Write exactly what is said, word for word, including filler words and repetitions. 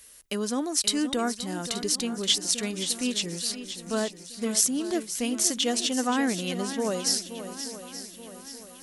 It was almost too dark now to distinguish the stranger's features, but there seemed a faint suggestion of irony in his voice.